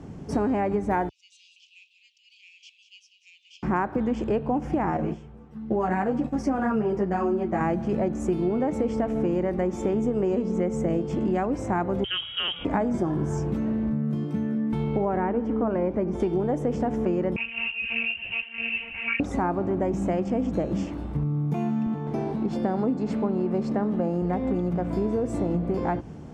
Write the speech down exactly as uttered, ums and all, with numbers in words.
São realizados rápidos e confiáveis. O horário de funcionamento da unidade é de segunda a sexta-feira, das seis e meia às dezessete e aos sábados às onze. O horário de coleta é de segunda a sexta-feira, sábado das sete às dez. Estamos disponíveis também na Clínica Fisiocenter, aqui